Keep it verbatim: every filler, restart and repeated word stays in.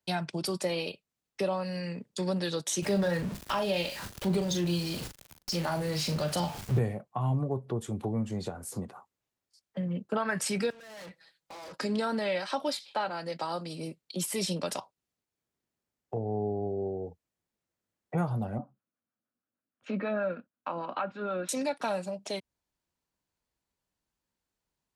위한 보조제 그런 부분들도 지금은 아예 복용 중이진 않으신 거죠? 네. 아무것도 지금 복용 중이지 않습니다. 음 그러면 지금은 어 '금연을 하고 싶다.'라는 마음이 있으신 거죠? 어 해야 하나요? 지금 어 아주 심각한 상태